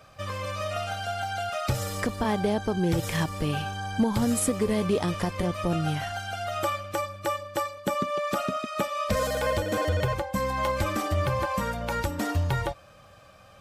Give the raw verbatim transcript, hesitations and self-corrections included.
Kepada pemilik H P, mohon segera diangkat teleponnya.